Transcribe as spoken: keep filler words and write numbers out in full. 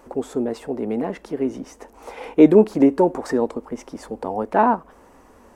consommation des ménages qui résiste. Et donc il est temps pour ces entreprises qui sont en retard